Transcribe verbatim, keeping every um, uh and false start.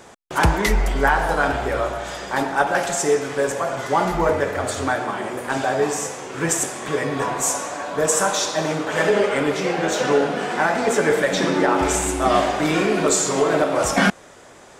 I'm really glad that I'm here, and I'd like to say that there's but one word that comes to my mind, and that is resplendence. There's such an incredible energy in this room, and I think it's a reflection of the artist's uh, being, her soul and her personality.